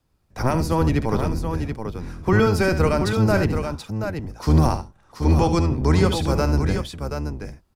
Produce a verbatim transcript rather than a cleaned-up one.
당황스러운 일이 벌어졌는데 훈련소에 들어간 첫날이 들어간 첫날입니다. 군화 군복은 무리 없이 받았는데